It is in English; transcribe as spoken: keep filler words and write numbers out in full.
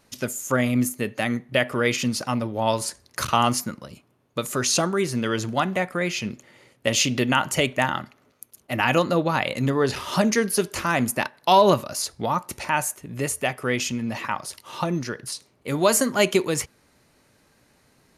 the frames, the de- decorations on the walls constantly. But for some reason, there was one decoration that she did not take down. And I don't know why. And there was hundreds of times that all of us walked past this decoration in the house. Hundreds. It wasn't like it was